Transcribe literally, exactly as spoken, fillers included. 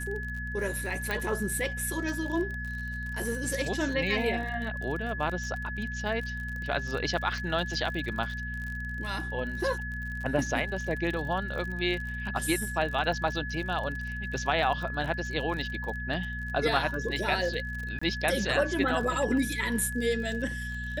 Oder vielleicht zweitausendsechs oder so rum. Also es ist echt Muss, schon länger nee, her. Oder? War das Abi-Zeit? Ich, also ich habe achtundneunzig Abi gemacht. Ja. Und kann das sein, dass der Gildehorn irgendwie... Auf jeden Fall war das mal so ein Thema und das war ja auch... Man hat es ironisch geguckt, ne? Also ja, man hat es nicht ganz, nicht ganz Den ernst genommen. Den konnte man aber auch nicht ernst nehmen.